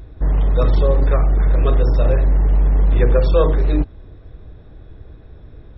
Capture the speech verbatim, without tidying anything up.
garsoorka maxkamadda sare iyo garsoorka